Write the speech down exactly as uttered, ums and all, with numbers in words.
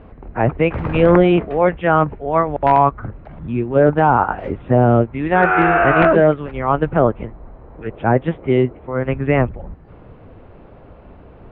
I think melee or jump or walk, you will die. So do not do any of those when you're on the Pelican, which I just did for an example.